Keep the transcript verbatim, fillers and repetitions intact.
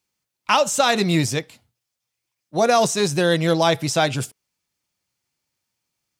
outside of music, what else is there in your life besides your